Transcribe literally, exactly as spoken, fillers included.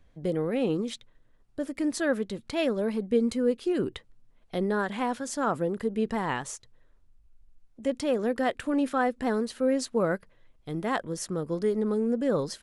been arranged, but the conservative tailor had been too acute, and not half a sovereign could be passed. The tailor got twenty-five pounds for his work, and that was smuggled in among the bills